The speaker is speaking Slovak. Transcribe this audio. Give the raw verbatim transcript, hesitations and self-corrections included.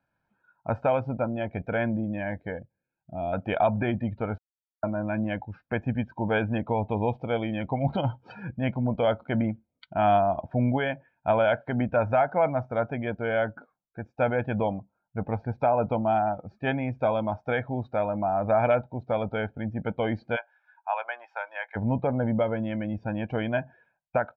A stále sú tam nejaké trendy, nejaké uh, tie updaty, ktoré sú na, na nejakú špecifickú vec, niekoho to zostrelí, niekomu to, niekomu to ako keby uh, funguje, ale ako keby tá základná stratégia to je, jak keď staviate dom. Že proste stále to má steny, stále má strechu, stále má záhradku, stále to je v princípe to isté, ale mení sa nejaké vnútorné vybavenie, mení sa niečo iné. Tak